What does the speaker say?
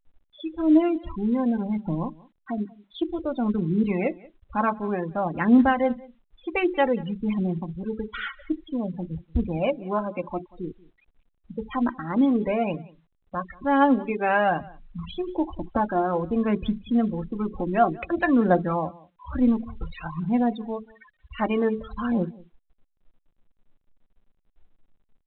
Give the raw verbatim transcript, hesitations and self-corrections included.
시선을 정면으로 해서 한 십오 도 정도 위를 바라보면서 양발은 십일자로 유지하면서 무릎을 다 스치면서 예쁘게 우아하게 걷기. 이게 참 아는데 막상 우리가 신고 걷다가 어딘가에 비치는 모습을 보면 깜짝 놀라죠. 허리는 고정해가지고 다리는 다